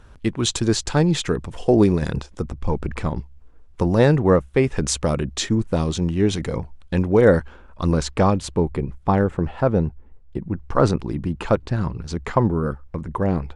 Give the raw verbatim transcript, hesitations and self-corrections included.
It was to this tiny strip of Holy Land that the Pope had come, the land where a faith had sprouted two thousand years ago, and where, unless God spoke in fire from heaven, it would presently be cut down as a cumberer of the ground.